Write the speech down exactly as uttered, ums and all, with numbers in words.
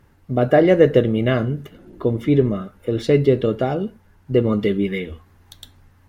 Batalla determinant, confirma el setge total de Montevideo.